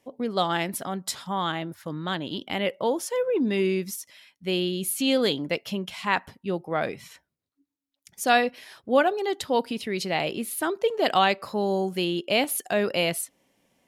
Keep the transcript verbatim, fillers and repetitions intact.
reliance on time for money, and it also removes the ceiling that can cap your growth. So what I'm going to talk you through today is something that I call the S O S